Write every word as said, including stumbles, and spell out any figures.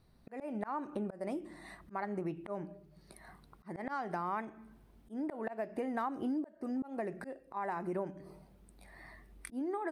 நாம் என்பதனை மறந்துவிட்டோம். அதனால்தான் இந்த உலகத்தில் நாம் இன்ப துன்பங்களுக்கு ஆளாகிறோம். இன்னொரு